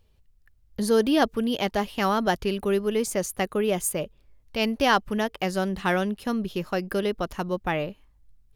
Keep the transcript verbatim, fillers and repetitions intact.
যদি আপুনি এটা সেৱা বাতিল কৰিবলৈ চেষ্টা কৰি আছে, তেন্তে আপোনাক এজন ধাৰণক্ষম বিশেষজ্ঞলৈ পঠাব পাৰে।